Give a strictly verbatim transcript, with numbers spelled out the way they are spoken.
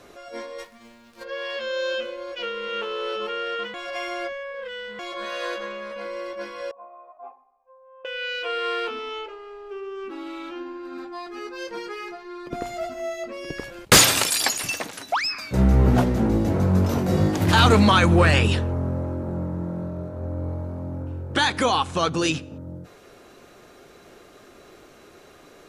Out of my way! Back off, ugly!